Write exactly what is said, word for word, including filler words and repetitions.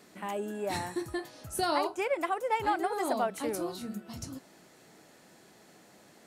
Hi. So I didn't. How did I not I know. know this about you? I told you. I told you.